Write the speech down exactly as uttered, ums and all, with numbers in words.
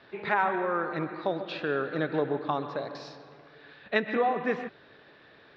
power and culture in a global context. And throughout this